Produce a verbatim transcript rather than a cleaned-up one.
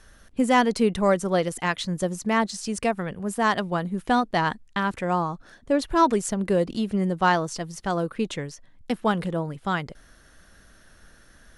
His attitude towards the latest actions of His Majesty's government was that of one who felt that, after all, there was probably some good even in the vilest of his fellow creatures, if one could only find it.